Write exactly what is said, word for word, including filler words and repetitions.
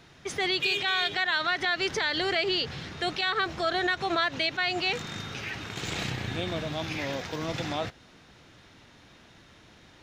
इस तरीके का अगर आवाजाही चालू रही तो क्या हम कोरोना को मात दे पाएंगे? नहीं मैडम, हम कोरोना को मात